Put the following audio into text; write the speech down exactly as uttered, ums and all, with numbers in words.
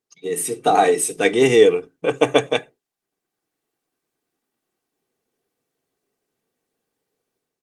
Esse tá, esse tá guerreiro.